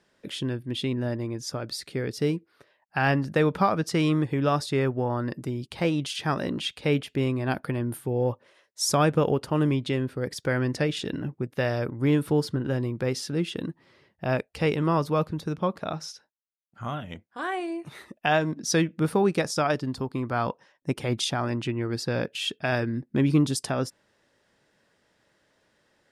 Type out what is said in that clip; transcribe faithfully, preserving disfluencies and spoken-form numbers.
of machine learning and cybersecurity. And they were part of a team who last year won the CAGE Challenge, CAGE being an acronym for Cyber Autonomy Gym for Experimentation, with their reinforcement learning-based solution. Uh, Kate and Miles, welcome to the podcast. Hi. Hi. Um, so before we get started and talking about the CAGE Challenge and your research, um, maybe you can just tell us